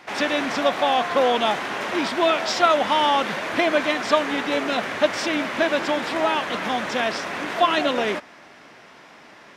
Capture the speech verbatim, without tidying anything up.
It into the far corner. He's worked so hard. Him against Onyedinma had seemed pivotal throughout the contest. Finally.